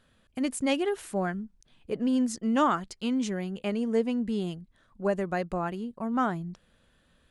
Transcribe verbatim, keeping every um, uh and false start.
In its negative form, it means not injuring any living being, whether by body or mind.